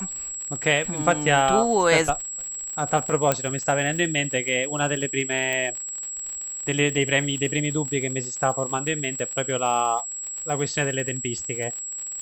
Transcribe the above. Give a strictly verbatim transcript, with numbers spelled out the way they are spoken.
Ok, infatti Mm, a, tu es- aspetta, a tal proposito mi sta venendo in mente che una delle prime delle- dei premi, dei primi dubbi che mi si sta formando in mente è proprio la, la questione delle tempistiche.